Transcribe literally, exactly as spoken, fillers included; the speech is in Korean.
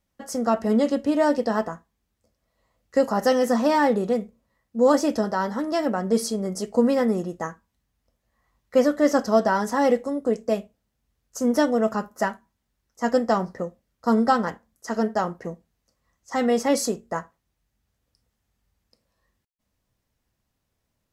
가르침과 변혁이 필요하기도 하다. 그 과정에서 해야 할 일은 무엇이 더 나은 환경을 만들 수 있는지 고민하는 일이다. 계속해서 더 나은 사회를 꿈꿀 때 진정으로 각자 작은 따옴표, 건강한 작은 따옴표, 삶을 살 수 있다.